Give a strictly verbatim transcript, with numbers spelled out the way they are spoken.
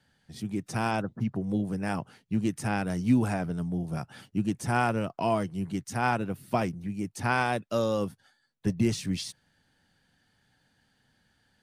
You get tired of people moving out. You get tired of you having to move out. You get tired of the arguing. You get tired of the fighting. You get tired of the disrespect.